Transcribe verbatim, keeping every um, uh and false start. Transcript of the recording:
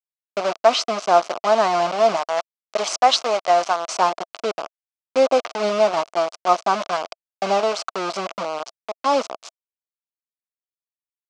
They refresh themselves at one island or another, but especially at those on the south of Cuba. Here they careen their vessels, while some hunt, and others cruise in canoes or prizes.